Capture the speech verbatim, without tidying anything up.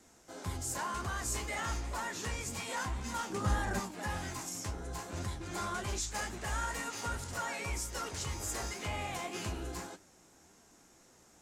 Сама себя по жизни я могла ругать, но лишь когда любовь твоей стучится в дверь.